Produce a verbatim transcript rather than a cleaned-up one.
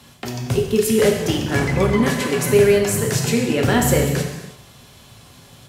It gives you a deeper, more natural experience that's truly immersive.